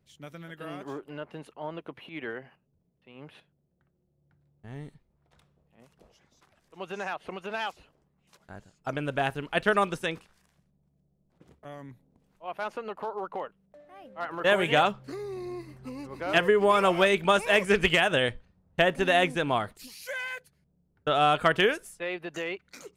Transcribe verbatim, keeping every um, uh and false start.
There's nothing in the garage? Nothing, nothing's on the computer, seems. Alright. Okay. Someone's in the house. Someone's in the house. God. I'm in the bathroom. I turned on the sink. Um. Oh, I found something to record. Hey. All right, I'm there we go. we go. Everyone awake must exit together. Head to the exit marked. Shit! Uh, cartoons? Save the date.